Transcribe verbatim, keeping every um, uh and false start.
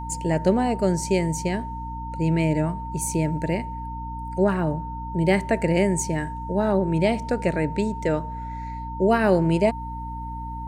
La toma de conciencia, primero y siempre, wow, mirá esta creencia, wow, mirá esto que repito, wow, mirá